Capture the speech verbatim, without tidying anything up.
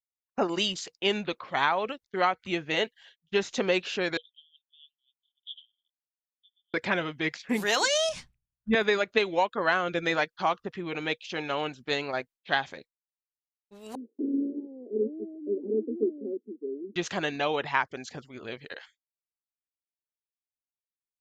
police in the crowd throughout the event just to make sure that the kind of a big thing. Really? Yeah, they like they walk around and they like talk to people to make sure no one's being like trafficked. Just kind of know it happens because we live here.